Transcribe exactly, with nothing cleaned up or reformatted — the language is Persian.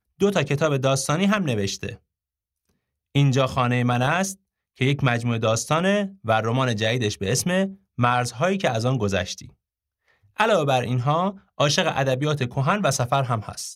دو تا کتاب داستانی هم نوشته. اینجا خانه من است که یک مجموعه داستانه و رمان جدیدش به اسم مرزهایی که از آن گذشتی. علاوه بر اینها عاشق ادبیات کهن و سفر هم هست.